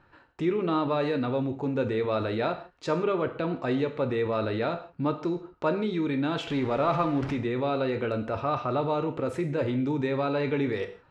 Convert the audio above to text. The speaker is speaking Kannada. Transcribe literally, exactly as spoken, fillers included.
ತಿರುನಾವಾಯ ನವಮುಕುಂದ ದೇವಾಲಯ, ಚಮ್ರವಟ್ಟಂ ಅಯ್ಯಪ್ಪ ದೇವಾಲಯ ಮತ್ತು ಪನ್ನಿಯೂರಿನ ಶ್ರೀ ವರಾಹಮೂರ್ತಿ ದೇವಾಲಯಗಳಂತಹ ಹಲವಾರು ಪ್ರಸಿದ್ಧ ಹಿಂದೂ ದೇವಾಲಯಗಳಿವೆ.